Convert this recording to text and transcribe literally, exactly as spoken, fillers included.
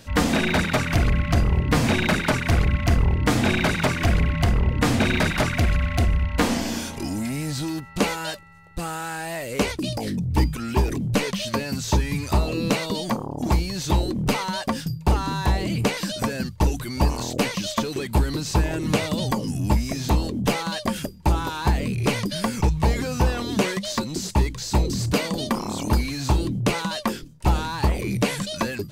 Weasel pot pie, pick a little bitch, then sing along. Weasel pot pie, then poke him in the stitches till they grimace and moan. Weasel pot pie, bigger than bricks and sticks and stones. Weasel pot pie, then